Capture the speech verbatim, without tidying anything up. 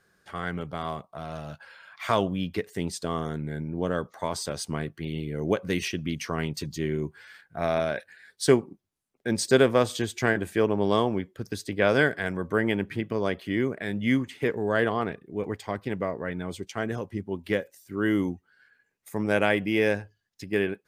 time about uh, how we get things done and what our process might be or what they should be trying to do. Uh, so instead of us just trying to field them alone, we put this together and we're bringing in people like you, and you hit right on it. What we're talking about right now is we're trying to help people get through from that idea to get it